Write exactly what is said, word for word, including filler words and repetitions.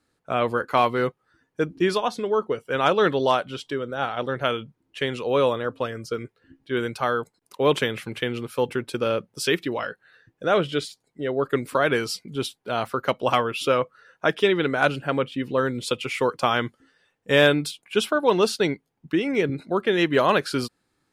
uh, over at Kavu. It, he's awesome to work with, and I learned a lot just doing that. I learned how to change the oil on airplanes and do an entire oil change from changing the filter to the, the safety wire. And that was just, you know, working Fridays just uh, for a couple hours. So I can't even imagine how much you've learned in such a short time. And just for everyone listening, being in working in avionics is